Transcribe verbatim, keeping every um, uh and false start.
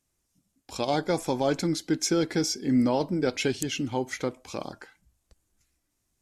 Prager Verwaltungsbezirkes im Norden der tschechischen Hauptstadt Prag.